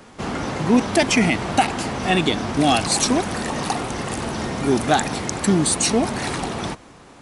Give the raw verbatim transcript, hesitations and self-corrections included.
Good, touch your hand, back. And again, one stroke. Go back, two stroke.